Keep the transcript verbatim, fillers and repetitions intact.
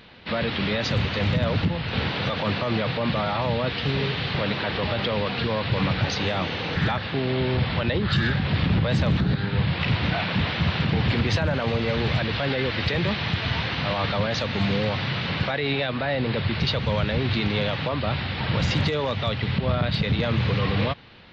Bali tuliacha kutembea huko kwa confirm ya kwamba hao watu walikatwa katwa wakiwa kwa makazi yao. Alafu wananchi waweza kukimbizana na mwenye alifanya hiyo vitendo wakaweza kumuua. Bali ambaye ningepitisha kwa wananchi ni ya kwamba wasije wakachukua sheria mkononi mwao.